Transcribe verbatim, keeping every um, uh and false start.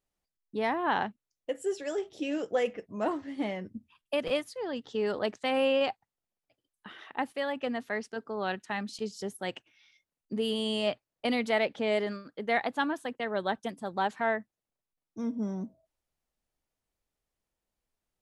Yeah. It's this really cute like moment. It is really cute. Like they, I feel like in the first book, a lot of times she's just like the energetic kid, and they're, it's almost like they're reluctant to love her. Mm-hmm.